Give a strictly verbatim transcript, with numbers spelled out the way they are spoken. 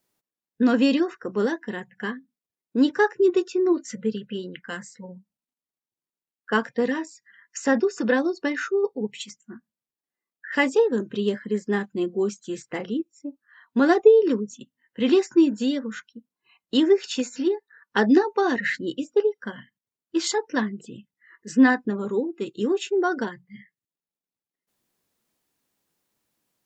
Но веревка была коротка, никак не дотянуться до репейника ослу. Как-то раз в саду собралось большое общество. К хозяевам приехали знатные гости из столицы, молодые люди, прелестные девушки, и в их числе одна барышня издалека, из Шотландии, знатного рода и очень богатая.